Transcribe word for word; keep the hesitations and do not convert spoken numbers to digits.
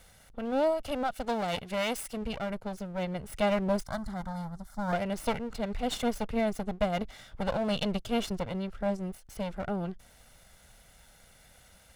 When Marilla came up for the light, various skimpy articles of raiment scattered most untidily over the floor, and a certain tempestuous appearance of the bed were the only indications of any presence save her own.